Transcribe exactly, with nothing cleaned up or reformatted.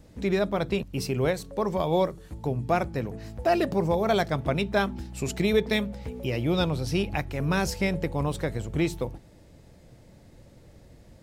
utilidad para ti, y si lo es, por favor, compártelo. Dale por favor a la campanita, suscríbete y ayúdanos así a que más gente conozca a Jesucristo.